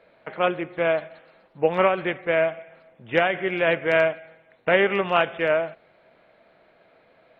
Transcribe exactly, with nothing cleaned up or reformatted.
చక్రాలు తిప్పా, బొంగరాలు తిప్పా, జాకీలు లేపా, టైర్లు మార్చా.